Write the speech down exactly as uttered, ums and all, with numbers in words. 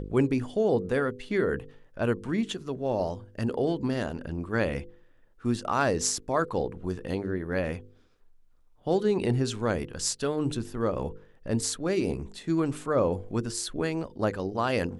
when behold, there appeared at a breach of the wall an old man in gray, whose eyes sparkled with angry ray, holding in his right a stone to throw, and swaying to and fro with a swing like a lion